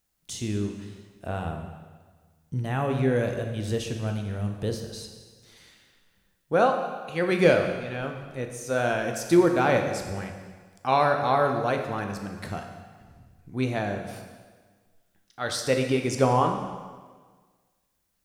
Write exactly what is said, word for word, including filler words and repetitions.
to um, now you're a, a musician running your own business? Well, here we go. You know, it's uh, it's do or die at this point. Our our lifeline has been cut. We have our steady gig is gone.